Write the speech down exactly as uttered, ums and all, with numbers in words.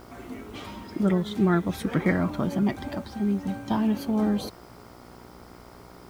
Little Marvel superhero toys I might pick up. Some of these like dinosaurs.